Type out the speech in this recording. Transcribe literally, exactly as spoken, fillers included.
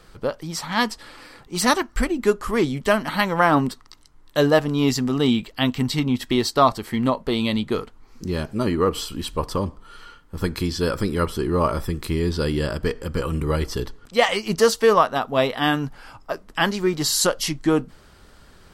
But he's had he's had a pretty good career. You don't hang around eleven years in the league and continue to be a starter through not being any good. Yeah, no, you're absolutely spot on. I think he's. Uh, I think you're absolutely right. I think he is a uh, a bit a bit underrated. Yeah, it, it does feel like that way. And uh, Andy Reid is such a good